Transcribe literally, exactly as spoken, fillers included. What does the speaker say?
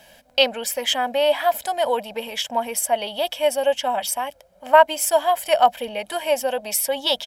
امروز سه‌شنبه هفتم اردیبهشت ماه سال هزار و چهارصد و بیست و هفتم آپریل دو هزار و بیست و یک